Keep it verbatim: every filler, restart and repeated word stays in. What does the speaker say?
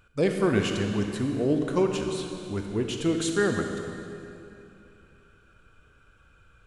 They furnished him with two old coaches with which to experiment.